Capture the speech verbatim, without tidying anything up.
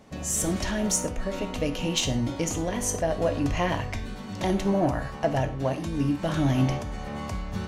Sometimes the perfect vacation is less about what you pack and more about what you leave behind.